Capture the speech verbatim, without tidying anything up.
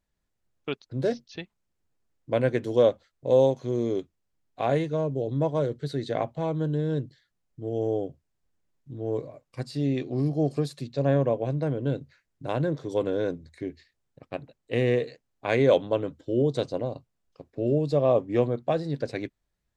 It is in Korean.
근데 그렇지. 만약에 누가 어 그 아이가 뭐 엄마가 옆에서 이제 아파하면은 뭐 뭐 같이 울고 그럴 수도 있잖아요라고 한다면은 나는 그거는 그 약간 애 아이의 엄마는 보호자잖아. 그러니까 보호자가 위험에 빠지니까 자기